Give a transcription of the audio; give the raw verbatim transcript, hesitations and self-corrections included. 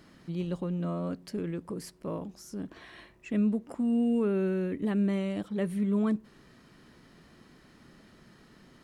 L'île Renotte, le Cospors. J'aime beaucoup euh, la mer, la vue lointaine.